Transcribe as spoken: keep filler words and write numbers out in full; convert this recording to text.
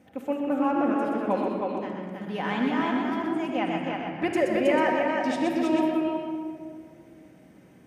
gefunden haben. Herzlich willkommen. Die Einladung sehr gerne. Bitte, bitte, die Stiftung